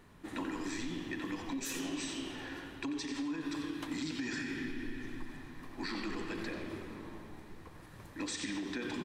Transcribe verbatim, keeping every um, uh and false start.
dans leur vie et dans leur conscience, dont ils vont être libérés au jour de leur baptême, lorsqu'ils vont être